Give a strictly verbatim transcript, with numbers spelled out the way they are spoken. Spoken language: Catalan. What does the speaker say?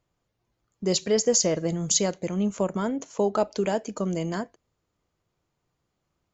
Després de ser denunciat per un informant, fou capturat i condemnat.